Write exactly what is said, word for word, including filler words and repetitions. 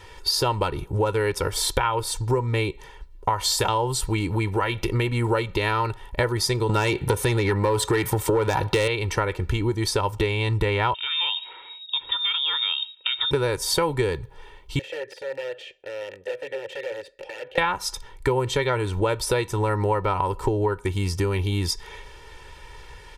somebody, whether it's our spouse, roommate, ourselves. We we write, maybe you write down every single night the thing that you're most grateful for that day and try to compete with yourself day in, day out. That's so good. He shared so much. Um, definitely go and check out his podcast. Go and check out his website to learn more about all the cool work that he's doing. He's